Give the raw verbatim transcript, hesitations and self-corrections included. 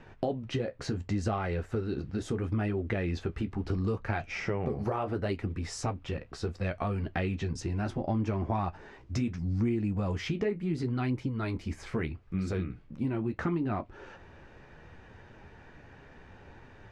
objects of desire for the, the sort of male gaze, for people to look at, sure. but rather they can be subjects of their own agency. And that's what Ong Jung-hwa did really well. She debuts in nineteen ninety-three. Mm-hmm. So, you know, we're coming up